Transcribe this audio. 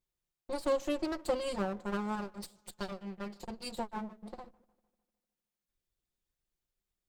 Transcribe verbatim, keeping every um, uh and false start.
मैं सोच रही थी मैं चली जाऊँ थोड़ा सा, चली जाऊँ।